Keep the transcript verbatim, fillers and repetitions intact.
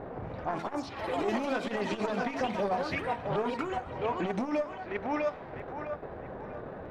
En France, et nous on a fait les Jeux Olympiques en Provence. Donc les boules, les boules, les boules.